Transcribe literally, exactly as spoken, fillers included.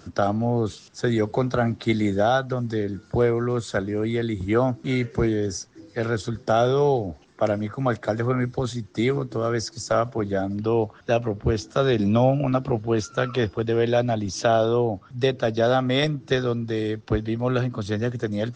Estamos, se dio con tranquilidad, donde el pueblo salió y eligió, y pues el resultado para mí como alcalde fue muy positivo, toda vez que estaba apoyando la propuesta del no, una propuesta que después de haberla analizado detalladamente, donde pues vimos las inconsciencias que tenía el